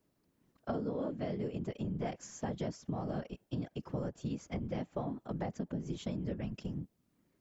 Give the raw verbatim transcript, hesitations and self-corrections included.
A lower value in the index suggests smaller inequalities and therefore a better position in the ranking.